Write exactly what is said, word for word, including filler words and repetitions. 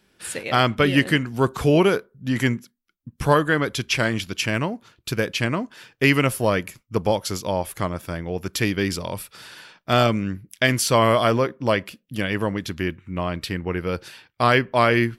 See it. Um, but yeah. you can record it. You can program it to change the channel to that channel, even if like the box is off kind of thing or the T V's off. Um, and so I looked like, you know, everyone went to bed nine, ten, whatever. I, I